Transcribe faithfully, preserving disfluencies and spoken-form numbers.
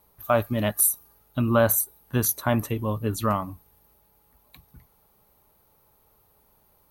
five minutes, unless this timetable is wrong.